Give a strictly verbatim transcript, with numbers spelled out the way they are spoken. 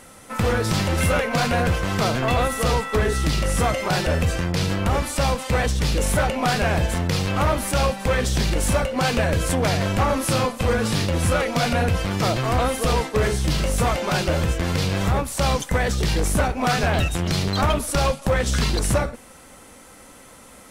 Fresh, you suck my nuts. Uh, I'm so fresh, you can suck my nuts. I'm so fresh, you can suck my nuts. I'm so fresh, you can suck my nuts. Swag. I'm so fresh, you can suck my nuts. Uh, I'm so fresh, you can suck my nuts. I'm so fresh, you can suck my nuts. I'm so fresh, you can suck.